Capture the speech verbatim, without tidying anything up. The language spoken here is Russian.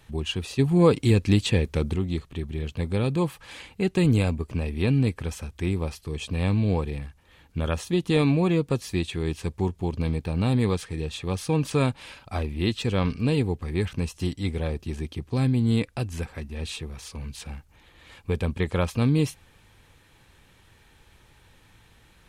Больше всего и отличает от других прибрежных городов это необыкновенной красоты Восточное море. На рассвете море подсвечивается пурпурными тонами восходящего солнца, а вечером на его поверхности играют языки пламени от заходящего солнца. В этом прекрасном месте